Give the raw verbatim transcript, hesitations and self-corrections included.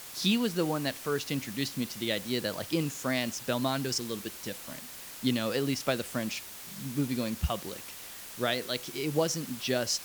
he was the one that first introduced me to the idea that, like, in France, Belmondo's a little bit different, you know, at least by the French movie-going public, right? Like, it wasn't just